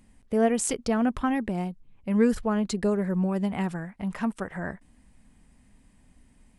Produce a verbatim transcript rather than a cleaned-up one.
They let her sit down upon her bed, and Ruth wanted to go to her more than ever and comfort her.